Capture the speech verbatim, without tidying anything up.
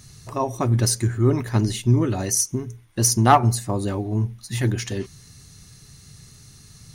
Der Verbraucher wie das Gehirn kann sich nur leisten, wessen Nahrungsversorgung sichergestellt ist.